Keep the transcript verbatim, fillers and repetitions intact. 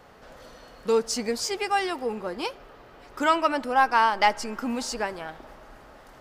너 지금 시비 걸려고 온 거니? 그런 거면 돌아가. 나 지금 근무 시간이야.